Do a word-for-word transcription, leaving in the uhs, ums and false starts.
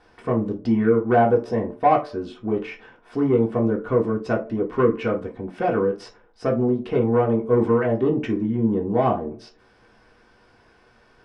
from the deer, rabbits, and foxes, which, fleeing from their coverts at the approach of the Confederates, suddenly came running over and into the Union lines.